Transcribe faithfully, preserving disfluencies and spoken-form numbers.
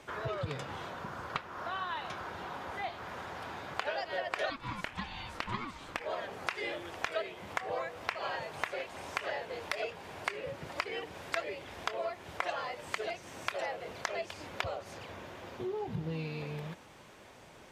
Thank you. Five, six, seven, one, two, three, four, five, six, seven, eight, two, two, three, four, five, six, seven, place close. Lovely.